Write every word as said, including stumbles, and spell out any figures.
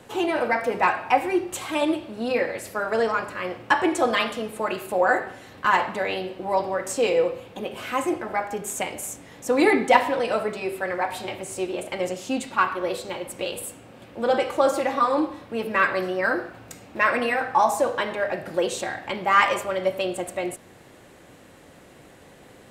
volcano erupted about every ten years for a really long time, up until nineteen forty-four uh, during World War Two, and it hasn't erupted since. So we are definitely overdue for an eruption at Vesuvius, and there's a huge population at its base. A little bit closer to home, we have Mount Rainier. Mount Rainier also under a glacier, and that is one of the things that's been